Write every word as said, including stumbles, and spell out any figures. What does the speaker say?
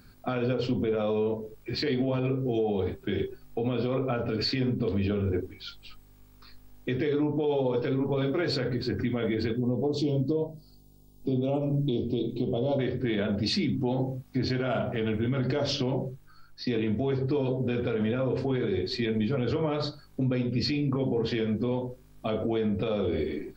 haya superado, sea igual o, este, o mayor a trescientos millones de pesos. Este grupo, este grupo de empresas, que se estima que es el uno por ciento, tendrán este, que pagar este anticipo, que será, en el primer caso, si el impuesto determinado fue de cien millones o más, un veinticinco por ciento a cuenta de,